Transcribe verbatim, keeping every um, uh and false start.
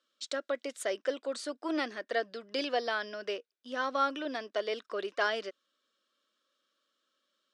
ಇಷ್ಟಪಟ್ಟಿದ್ cycle ಕೊಡ್ಸೋಕ್ಕೂ ನನ್ ಹತ್ರ ದುಡ್ಡಿಲ್ವಲ್ಲ ಅನ್ನೋದೇ ಯಾವಾಗ್ಲೂ ನನ್ ತಲೆಲ್ ಕೊರಿತಾ ಇರತ್ತೆ.